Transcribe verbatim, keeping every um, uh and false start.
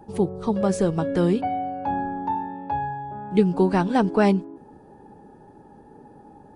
phục không bao giờ mặc tới. Đừng cố gắng làm quen.